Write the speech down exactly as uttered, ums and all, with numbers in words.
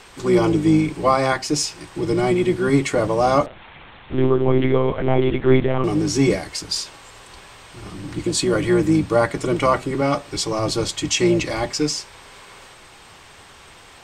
onto the y-axis with a ninety degree, travel out. And we're going to go a ninety degree down on the z-axis. Um, you can see right here the bracket that I'm talking about. This allows us to change axis.